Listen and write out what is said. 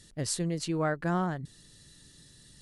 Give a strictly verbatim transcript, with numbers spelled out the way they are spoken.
as soon as you are gone.